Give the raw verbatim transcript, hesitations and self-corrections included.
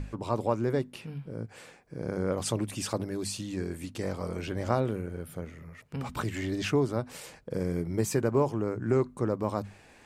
le bras droit de l'évêque. Mmh. Euh, euh, alors sans doute qu'il sera nommé aussi euh, vicaire euh, général. Euh, enfin, je ne peux mmh. pas préjuger des choses, hein. Euh, mais c'est d'abord le, le collaborateur.